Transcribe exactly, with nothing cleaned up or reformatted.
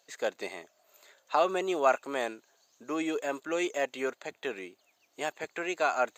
इस करते हैं। How many workman do you employ at your factory. यहाँ फैक्ट्री का अर्थ